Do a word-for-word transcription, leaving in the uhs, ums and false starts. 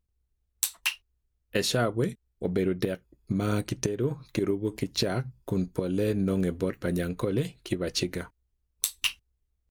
Ecawe obedo dek ma kitedo kirubo ki cak kun pole nonge bot pa nyankole ki wa ciga.